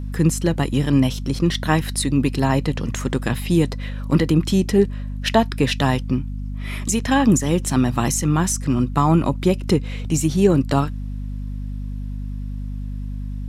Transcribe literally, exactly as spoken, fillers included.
Künstler bei ihren nächtlichen Streifzügen begleitet und fotografiert unter dem Titel Stadtgestalten. Sie tragen seltsame weiße Masken und bauen Objekte, die sie hier und dort